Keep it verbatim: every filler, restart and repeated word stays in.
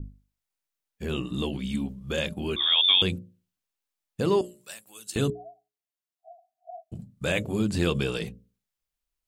Hello, you backwoods. Like, hello, backwoods hill. Backwoods hillbilly.